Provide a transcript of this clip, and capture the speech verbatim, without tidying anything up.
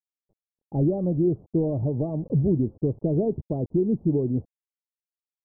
А я надеюсь, что вам будет что сказать по теме сегодняшней.